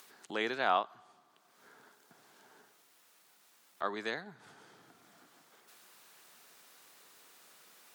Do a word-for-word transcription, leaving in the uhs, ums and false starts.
laid it out. Are we there?